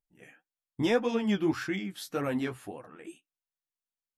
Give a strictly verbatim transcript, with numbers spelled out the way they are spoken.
Не было ни души в стороне Форлей.